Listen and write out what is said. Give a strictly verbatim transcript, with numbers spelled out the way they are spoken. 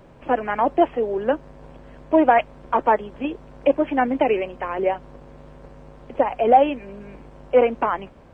fare una notte a Seoul, poi vai a Parigi e poi finalmente arriva in Italia. Cioè, e lei mh, era in panico.